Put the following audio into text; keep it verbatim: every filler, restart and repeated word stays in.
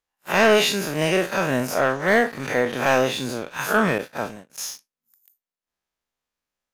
Violations of negative covenants are rare compared to violations of affirmative covenants.